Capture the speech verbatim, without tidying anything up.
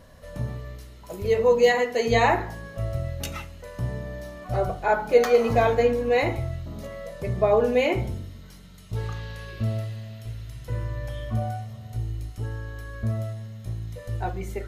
अब ये हो गया है तैयार। अब आपके लिए निकाल रही हूँ मैं एक बाउल में। अब इसे